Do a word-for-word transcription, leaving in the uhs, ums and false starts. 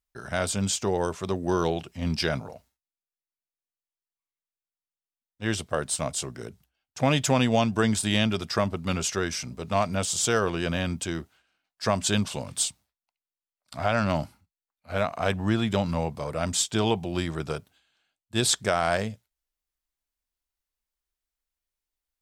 has in store for the world in general. Here's the part that's not so good. twenty twenty-one brings the end of the Trump administration, but not necessarily an end to Trump's influence. I don't know. I, don't, I really don't know about it. I'm still a believer that this guy